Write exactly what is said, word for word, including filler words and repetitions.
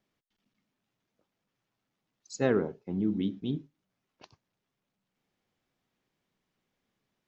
Sara can you read me?